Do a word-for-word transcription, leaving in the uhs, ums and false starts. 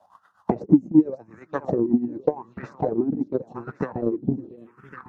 Pestizida bat debekatzen denerako beste hamar ekartzen dute haren lekura.